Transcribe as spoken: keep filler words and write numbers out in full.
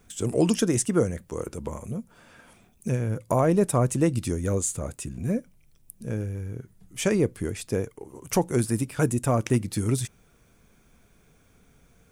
istiyorum. Oldukça da eski bir örnek bu arada Banu. E, aile tatile gidiyor, yaz tatiline. E, şey yapıyor işte, çok özledik, hadi tatile gidiyoruz.